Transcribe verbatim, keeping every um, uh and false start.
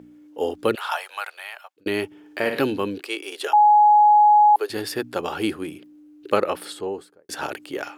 Oppenheimer ने अपने atom bomb की इजाद की वजह से तबाही हुई पर अफसोस का इजहार किया।